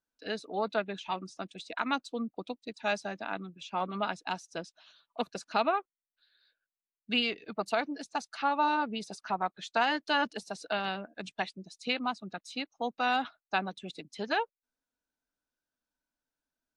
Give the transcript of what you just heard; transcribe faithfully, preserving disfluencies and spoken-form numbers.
ist, oder wir schauen uns natürlich die Amazon-Produktdetailseite an und wir schauen immer als erstes auf das Cover. Wie überzeugend ist das Cover? Wie ist das Cover gestaltet? Ist das äh, entsprechend des Themas und der Zielgruppe? Dann natürlich den Titel.